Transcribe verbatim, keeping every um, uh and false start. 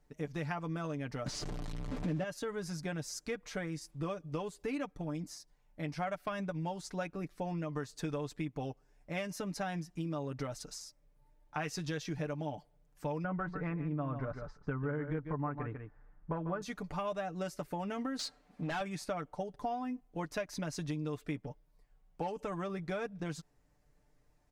if they have a mailing address. And that service is going to skip trace th those data points and try to find the most likely phone numbers to those people, and sometimes email addresses. I suggest you hit them all. Phone numbers and email addresses. They're very good for marketing. But once you compile that list of phone numbers, now you start cold calling or text messaging those people. Both are really good. There's